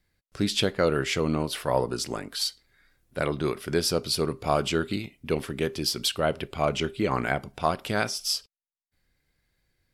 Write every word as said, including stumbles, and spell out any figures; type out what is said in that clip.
Please check out our show notes for all of his links. That'll do it for this episode of Pod Jerky. Don't forget to subscribe to Pod Jerky on Apple Podcasts.